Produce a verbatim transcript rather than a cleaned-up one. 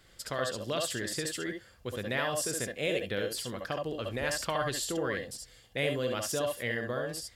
NASCAR's illustrious history with analysis and anecdotes from a couple of NASCAR historians, namely myself, Aaron Burns,